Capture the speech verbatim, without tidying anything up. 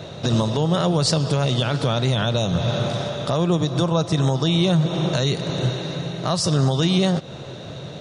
المنظومة أو وسمتها أي جعلت عليها علامة. قوله بالدرة المضية أي أصل المضية